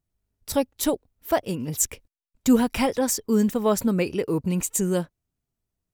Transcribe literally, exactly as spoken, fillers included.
Tryk to for engelsk. Du har kaldt os uden for vores normale åbningstider.